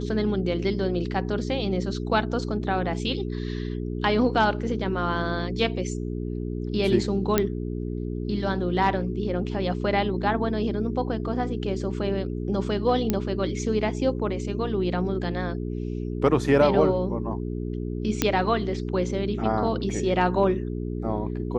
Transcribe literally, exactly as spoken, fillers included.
en el Mundial del dos mil catorce, en esos cuartos contra Brasil, hay un jugador que se llamaba Yepes y él sí. hizo un gol y lo anularon, dijeron que había fuera de lugar, bueno, dijeron un poco de cosas y que eso fue no fue gol y no fue gol. Si hubiera sido por ese gol hubiéramos ganado. Pero si era Pero, gol o no. Y si era gol, después se verificó ah, okay. y si era gol. No, qué